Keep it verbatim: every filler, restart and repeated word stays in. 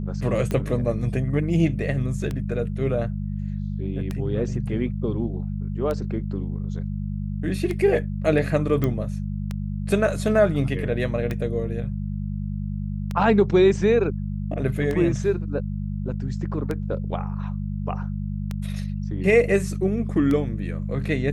Bro, esta Básicamente, pregunta no tengo ni idea, no sé literatura. No sí, voy a tengo ni decir que idea. Víctor Hugo. Yo voy a decir que Víctor Hugo, no sé. Voy a decir que Alejandro Dumas. Suena, suena a alguien que Ok. crearía Margarita Gabriel. ¡Ay, no puede ser! Ah, le No pegué puede bien. ser. La, la tuviste correcta. ¡Wow! Va. Sigue. ¿Qué es un culombio? Ok,